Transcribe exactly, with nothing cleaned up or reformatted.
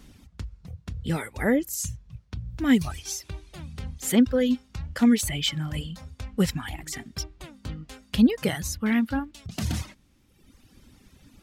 Your words, my voice. Simply, conversationally, with my accent. Can you guess where I'm from?